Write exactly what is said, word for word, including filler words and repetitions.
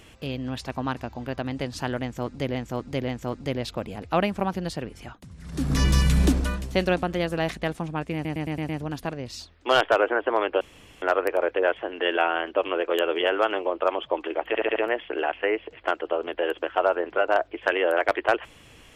en nuestra comarca, concretamente en San Lorenzo de Lenzo de Lenzo del Escorial. Ahora información de servicio. Centro de pantallas de la D G T, Alfonso Martínez. Buenas tardes. Buenas tardes. En este momento, en la red de carreteras del entorno de Collado Villalba no encontramos complicaciones. Las seis están totalmente despejadas de entrada y salida de la capital.